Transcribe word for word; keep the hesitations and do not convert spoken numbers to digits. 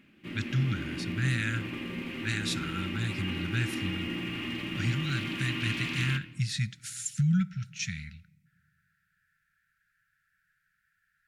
hvad du er, altså hvad er, hvad er Sara, hvad er Camilla, hvad er Fie, og helt ud af, hvad, hvad det er i sit fulde potentiale.